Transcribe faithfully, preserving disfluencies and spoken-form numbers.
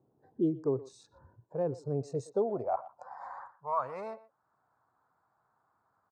i Guds frälsningshistoria. Vad är